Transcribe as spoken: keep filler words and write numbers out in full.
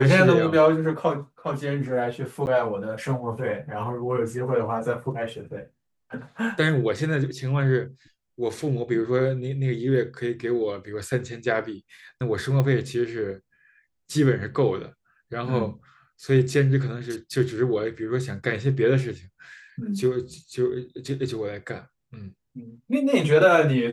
我现在的目是这样。标就是靠靠兼职来去覆盖我的生活费，然后如果有机会的话再覆盖学费。但是我现在这个情况是，我父母比如说那那个一个月可以给我，比如说三千加币，那我生活费其实是基本是够的。然嗯后，所以兼职可能是就只是我，比如说想干一些别的事情，嗯就就就就我来干。嗯。嗯，那那你觉得你